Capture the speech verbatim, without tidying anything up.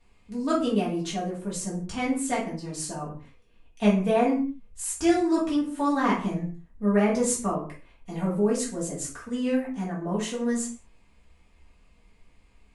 looking at each other for some ten seconds or so, and then, still looking full at him, Miranda spoke, and her voice was as clear and emotionless